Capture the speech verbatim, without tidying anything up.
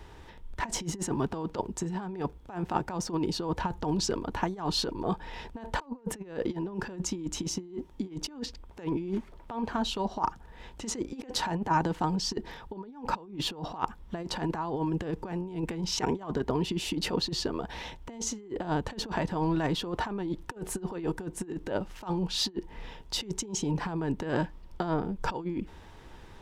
他其实什么都懂，只是他没有办法告诉你说他懂什么，他要什么。那透过这个眼动科技，其实也就等于帮他说话，就是一个传达的方式。我们用口语说话来传达我们的观念跟想要的东西、需求是什么。但是呃，特殊孩童来说，他们各自会有各自的方式去进行他们的呃口语。